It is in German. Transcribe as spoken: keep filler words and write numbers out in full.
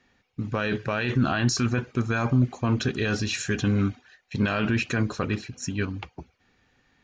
Bei beiden Einzelwettbewerben konnte er sich für den Finaldurchgang qualifizieren.